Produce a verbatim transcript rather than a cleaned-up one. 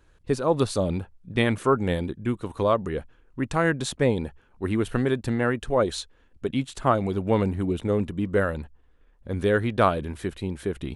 His eldest son, Dan Ferdinand, Duke of Calabria, retired to Spain, where he was permitted to marry twice, but each time with a woman who was known to be barren, and there he died in fifteen fifty.